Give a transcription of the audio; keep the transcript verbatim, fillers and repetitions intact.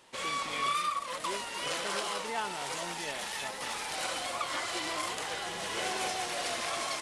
Adriana, non riesco.